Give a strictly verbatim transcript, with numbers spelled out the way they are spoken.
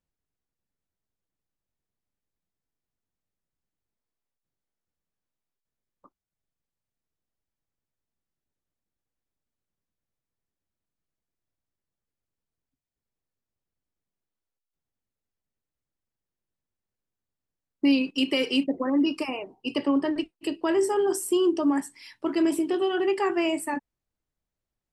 Sí, y te, y te ponen de que, y te preguntan de que cuáles son los síntomas, porque me siento dolor de cabeza.